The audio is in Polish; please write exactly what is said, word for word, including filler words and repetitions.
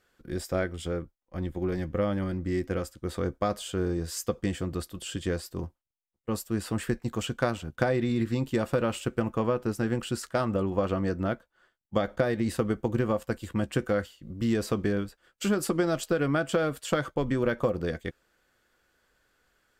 jest tak, że oni w ogóle nie bronią N B A, teraz tylko sobie patrzy, jest sto pięćdziesiąt do stu trzydziestu. Po prostu są świetni koszykarze. Kyrie Irving i afera szczepionkowa to jest największy skandal, uważam jednak, bo jak Kyrie sobie pogrywa w takich meczykach, bije sobie, przyszedł sobie na cztery mecze, w trzech pobił rekordy jakie.